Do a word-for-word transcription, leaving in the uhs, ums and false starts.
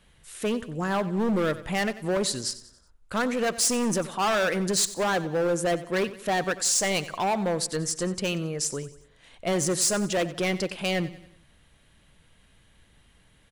Faint, wild rumor of panicked voices conjured up scenes of horror indescribable as that great fabric sank almost instantaneously, as if some gigantic hand